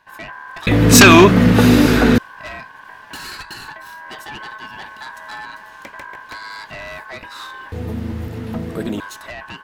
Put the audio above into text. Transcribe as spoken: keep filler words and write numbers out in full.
So, we're gonna